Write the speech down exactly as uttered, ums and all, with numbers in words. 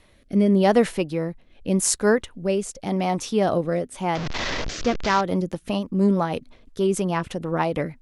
And then the other figure, in skirt, waist, and mantilla over its head, stepped out into the faint moonlight, gazing after the rider.